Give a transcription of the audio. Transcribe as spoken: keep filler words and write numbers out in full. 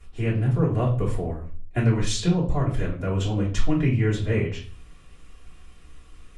He had never loved before, and there was still a part of him that was only twenty years of age.